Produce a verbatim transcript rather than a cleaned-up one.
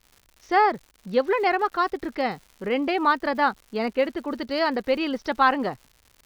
Sir, எவ்ளோ நேரமா காத்துட்டு இருக்கேன். ரெண்டே மாத்திரை தான். எனக்கு எடுத்து குடுத்துட்டு அந்த பெரிய லிஸ்ட்ட பாருங்க.